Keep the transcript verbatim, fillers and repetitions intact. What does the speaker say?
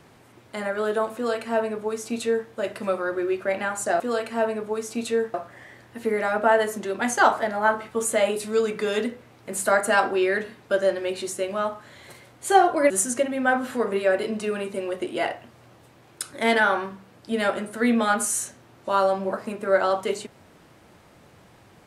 and I really don't feel like having a voice teacher like come over every week right now, so I feel like having a voice teacher. I figured I would buy this and do it myself, and a lot of people say it's really good and starts out weird, but then it makes you sing well. So we're gonna, this is going to be my before video. I didn't do anything with it yet. And um, you know, in three months while I'm working through it, I'll update you.